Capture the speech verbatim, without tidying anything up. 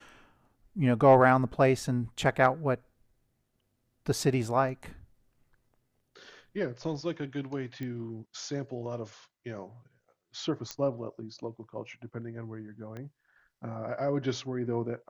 you know, go around the place and check out what the city's like. Yeah, it sounds like a good way to sample a lot of, you know, surface level, at least, local culture, depending on where you're going. Uh, I would just worry, though, that